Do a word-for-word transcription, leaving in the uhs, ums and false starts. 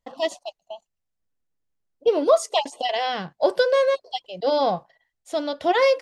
確かに。でももしかしたら、大人なんだけど、その捉え